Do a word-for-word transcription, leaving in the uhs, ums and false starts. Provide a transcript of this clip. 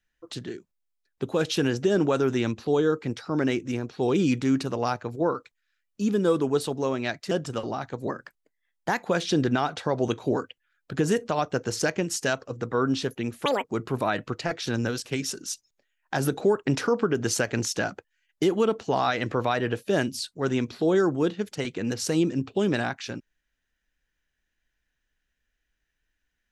to do. The question is then whether the employer can terminate the employee due to the lack of work, even though the whistleblowing act led to the lack of work. That question did not trouble the court because it thought that the second step of the burden-shifting framework would provide protection in those cases. As the court interpreted the second step, it would apply and provide a defense where the employer would have taken the same employment action